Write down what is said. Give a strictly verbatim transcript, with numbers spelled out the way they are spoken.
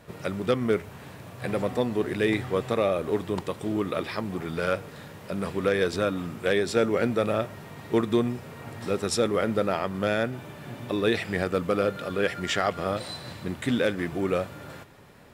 المدمر عندما تنظر إليه وترى الأردن تقول الحمد لله أنه لا يزال لا يزال عندنا أردن، لا تزال عندنا عمان. الله يحمي هذا البلد، الله يحمي شعبها من كل قلبي بقولها.